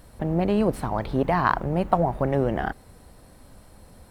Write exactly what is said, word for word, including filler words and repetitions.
มันไม่ได้หยุดเสาร์อาทิตย์อ่ะมันไม่ตรงกับคนอื่นอ่ะ